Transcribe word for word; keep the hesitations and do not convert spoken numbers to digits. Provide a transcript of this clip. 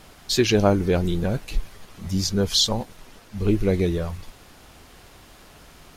Ségéral-Verninac, dix-neuf cents Brive-la-Gaillarde